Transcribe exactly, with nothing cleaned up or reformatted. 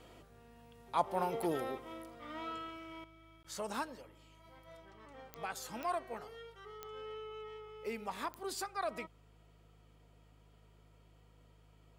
आपण को श्रद्धांजलि बा समर्पण ए महापुरुषंकर